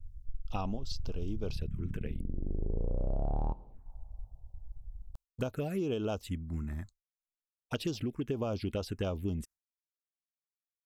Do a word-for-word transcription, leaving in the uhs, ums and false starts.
Amos trei, versetul trei. Dacă ai relații bune, acest lucru te va ajuta să te avânți.